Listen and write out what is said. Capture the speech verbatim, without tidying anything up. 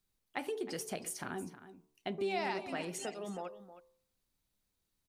I think it just takes time and being yeah, in a place a little more.